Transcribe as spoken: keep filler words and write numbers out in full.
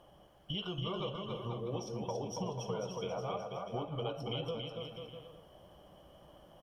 Ihre Bürgerbüros in Bautzen und Hoyerswerda wurden bereits mehrere